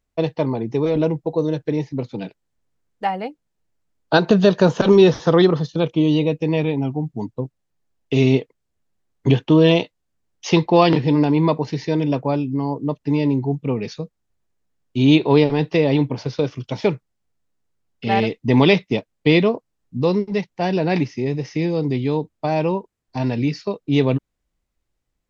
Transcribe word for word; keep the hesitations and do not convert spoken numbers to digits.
van a estar mal y te voy a hablar un poco de una experiencia personal. Dale. Antes de alcanzar mi desarrollo profesional que yo llegué a tener en algún punto, eh, yo estuve cinco años en una misma posición en la cual no, no obtenía ningún progreso y obviamente hay un proceso de frustración, Claro. eh, de molestia, pero ¿dónde está el análisis? Es decir, donde yo paro, analizo y evalúo